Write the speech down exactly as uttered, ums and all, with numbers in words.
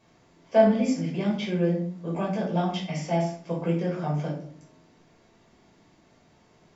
Families with young children were granted lounge access for greater comfort.